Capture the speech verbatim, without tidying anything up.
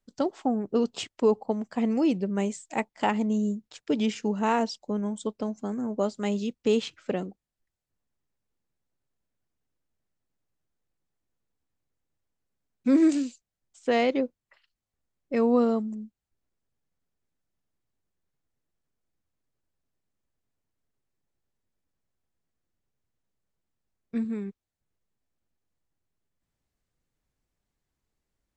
tão fã. Eu, tipo, eu como carne moída, mas a carne, tipo, de churrasco, eu não sou tão fã, não. Eu gosto mais de peixe e frango. Sério? Eu amo. Uhum.